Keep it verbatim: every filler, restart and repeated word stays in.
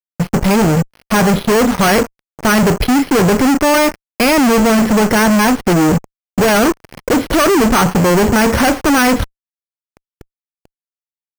the pain. Have a healed heart, find the peace you're looking for, and move on to what God has for you. Well, it's totally possible with my customized